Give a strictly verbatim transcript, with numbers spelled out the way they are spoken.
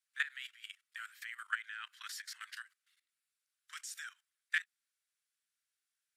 That may be. They're the favorite right now, plus six hundred. But still, that